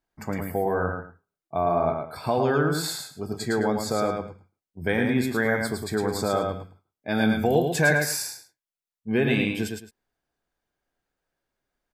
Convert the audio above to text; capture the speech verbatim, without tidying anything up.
twenty-four uh, Colors with a tier one sub, Vandy's Grants with a tier one sub, and then Voltex Vinny just